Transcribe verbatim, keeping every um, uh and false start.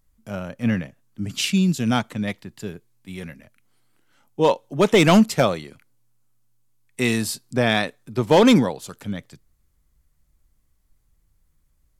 uh, internet. The machines are not connected to the internet. Well, what they don't tell you is that the voting rolls are connected.